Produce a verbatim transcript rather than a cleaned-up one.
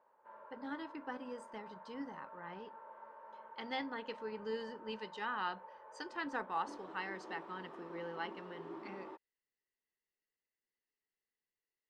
But not everybody is there to do that, right? And then, like, if we lose, leave a job, sometimes our boss will hire us back on if we really like him and